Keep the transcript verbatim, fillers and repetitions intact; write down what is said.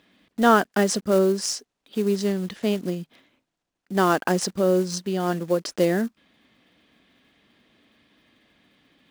"Not, I suppose," he resumed faintly, "not, I suppose, beyond what's there?"